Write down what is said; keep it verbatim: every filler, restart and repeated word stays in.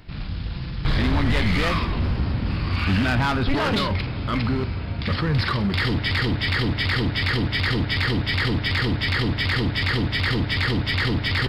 Anyone get bit? Isn't that how this works? No, I'm good. My friends call me Coach, Coach, Coach, Coach, Coach, Coach, Coach, Coach, Coach, Coach, Coach, Coach, Coach, Coach, Coach, Coach.